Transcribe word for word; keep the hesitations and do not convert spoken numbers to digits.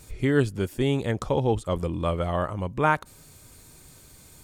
Here's the thing and co-host of the Love Hour. I'm a black